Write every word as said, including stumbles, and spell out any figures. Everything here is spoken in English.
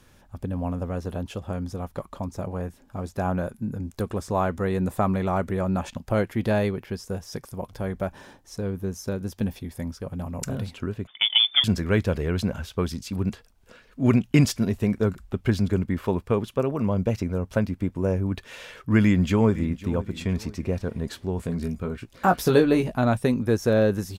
I've been in one of the residential homes that I've got contact with. I was down at um, Douglas Library and the Family Library on National Poetry Day, which was the sixth of October. So there's uh, there's been a few things going on already. That's terrific. It's a great idea, isn't it? I suppose it's, you wouldn't wouldn't instantly think the, the prison's going to be full of poets, but I wouldn't mind betting there are plenty of people there who would really enjoy the, enjoy the opportunity the to get out and explore things in poetry. Absolutely, and I think there's a, there's a